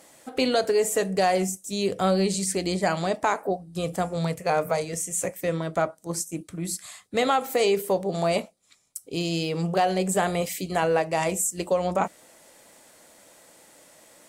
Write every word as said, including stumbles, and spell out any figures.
Puis l'autre recette guys qui enregistre déjà moins pas qu'on gain temps pour moi travailler, c'est ça qui fait moi pas poster plus. Mais m'a fait effort pour moi et m'bral l'examen final là guys, l'école on va